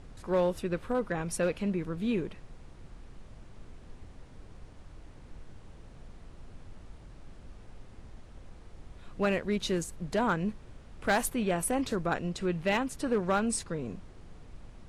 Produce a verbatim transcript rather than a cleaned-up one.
Scroll through the program so it can be reviewed. When it reaches Done, press the Yes Enter button to advance to the Run screen.